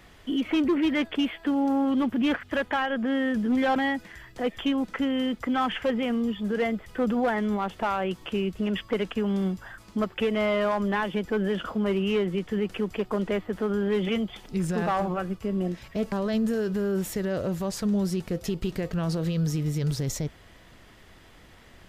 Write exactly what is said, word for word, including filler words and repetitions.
E sem dúvida que isto não podia retratar de, de melhor aquilo que, que nós fazemos durante todo o ano, lá está, e que tínhamos que ter aqui um, uma pequena homenagem a todas as romarias e tudo aquilo que acontece a todas as gentes de Portugal, basicamente. É, além de, de ser a, a vossa música típica que nós ouvimos e dizemos é